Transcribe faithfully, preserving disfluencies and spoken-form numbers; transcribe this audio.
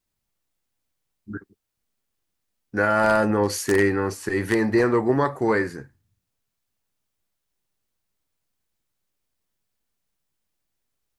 Ah, não sei, não sei. Vendendo alguma coisa.